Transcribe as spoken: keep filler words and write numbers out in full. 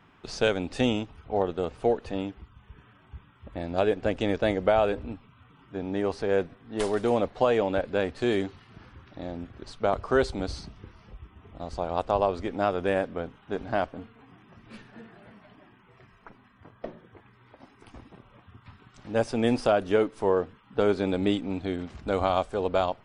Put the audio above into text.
the seventeenth or the fourteenth, and I didn't think anything about it. And then Neil said, yeah, we're doing a play on that day too, and it's about Christmas. I was like, well, I thought I was getting out of that, but it didn't happen. And that's an inside joke for those in the meeting who know how I feel about